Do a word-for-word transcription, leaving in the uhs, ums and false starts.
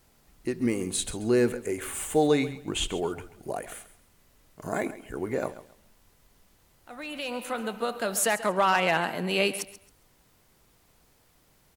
it means to live a fully restored life. All right, here we go. A reading from the book of Zechariah in the eighth